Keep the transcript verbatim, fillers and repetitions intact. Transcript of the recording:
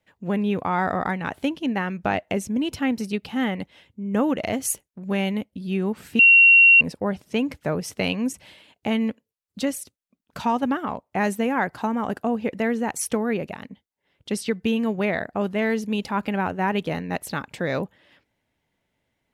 when you are or are not thinking them, but as many times as you can, notice when you feel things or think those things and just call them out as they are. Call them out like, oh, here, there's that story again. Just you're being aware. Oh, there's me talking about that again. That's not true.